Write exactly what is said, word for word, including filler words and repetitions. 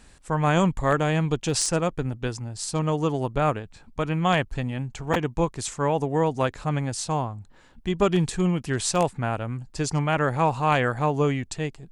For my own part, I am but just set up in the business, so know little about it, but in my opinion, to write a book is for all the world like humming a song. Be but in tune with yourself, madam, 'tis no matter how high or how low you take it.